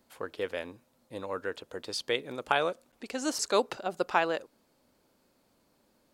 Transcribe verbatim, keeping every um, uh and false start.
forgiven in order to participate in the pilot? Because the scope of the pilot